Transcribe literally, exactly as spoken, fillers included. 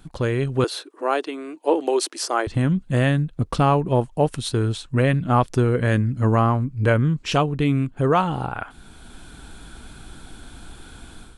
Clay was riding almost beside him, and a cloud of officers ran after and around them, shouting, "Hurrah!"